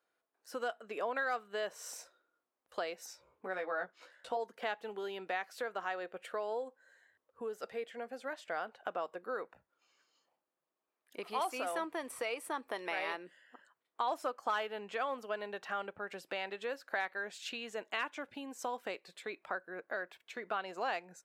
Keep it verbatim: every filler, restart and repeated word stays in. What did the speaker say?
So the the owner of this place, where they were, told Captain William Baxter of the Highway Patrol, who is a patron of his restaurant, about the group. If you also, see something, say something, man. Right? Also, Clyde and Jones went into town to purchase bandages, crackers, cheese, and atropine sulfate to treat Parker or to treat Bonnie's legs.